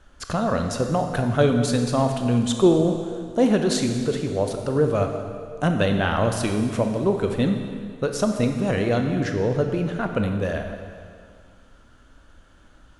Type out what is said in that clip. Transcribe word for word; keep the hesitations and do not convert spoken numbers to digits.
As Clarence had not come home since afternoon school, they had assumed that he was at the river, and they now assumed from the look of him that something very unusual had been happening there.